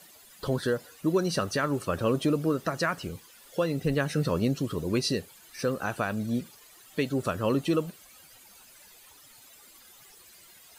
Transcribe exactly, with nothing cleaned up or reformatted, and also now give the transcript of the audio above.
同时，如果你想加入反潮流俱乐部的大家庭，欢迎添加生小音助手的微信生 F M 一，备注反潮流俱乐部。